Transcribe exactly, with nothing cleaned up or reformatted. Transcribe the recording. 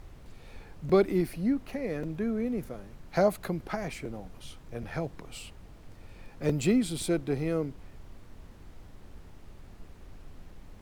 But if you can do anything, have compassion on us and help us. And Jesus said to him,